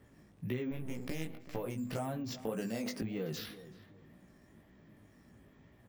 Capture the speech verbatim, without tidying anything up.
They will be paid for in trance for the next two years.